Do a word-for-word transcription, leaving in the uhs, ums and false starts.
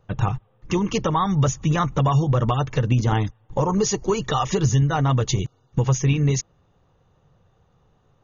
था कि उनकी तमाम बस्तियां तबाह बर्बाद कर दी जाएं और उनमें से कोई काफिर जिंदा ना बचे। मुफस्सिरीन ने